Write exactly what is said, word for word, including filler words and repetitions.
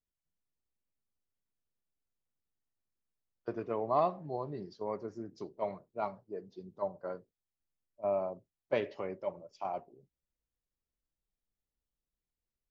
对对对，我们要模拟说就是主动让眼睛动跟呃被推动的差别。